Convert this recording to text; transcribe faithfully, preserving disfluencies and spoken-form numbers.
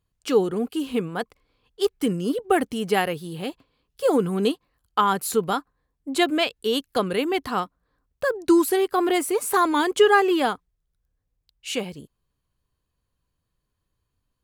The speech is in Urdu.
چوروں کی ہمت اتنی بڑھتی جا رہی ہے کہ انہوں نے آج صبح جب میں ایک کمرے میں تھا تب دوسرے کمرے سے سامان چرا لیا۔ (شہری)